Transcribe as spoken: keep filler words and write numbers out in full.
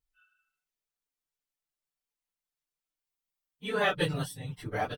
You have been listening to Rabbit